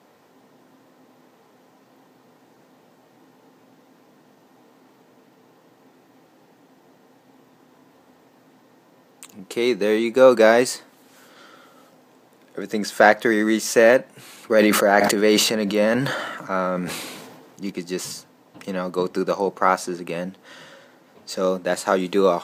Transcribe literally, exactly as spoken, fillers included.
Okay, there you go, guys. Everything's factory reset, ready for activation again. Um, you could just, you know, go through the whole process again. So that's how you do a